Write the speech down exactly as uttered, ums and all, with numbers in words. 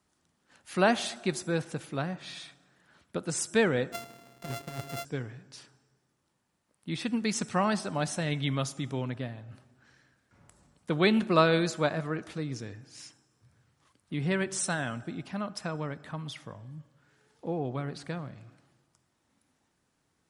Flesh gives birth to flesh, but the Spirit gives birth to Spirit. You shouldn't be surprised at my saying you must be born again. The wind blows wherever it pleases. You hear its sound, but you cannot tell where it comes from or where it's going.